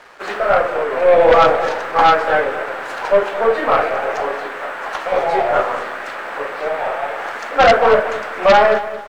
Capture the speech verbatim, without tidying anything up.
こっちからこう回してあげる。こっち回してあげる。こっちから。こっちから。こっちから。だからこれ前。